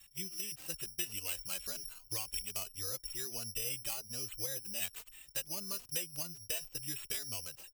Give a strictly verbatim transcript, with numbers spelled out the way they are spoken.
You lead such a busy life, my friend, romping about Europe, here one day, God knows where the next, that one must make one's best of your spare moments.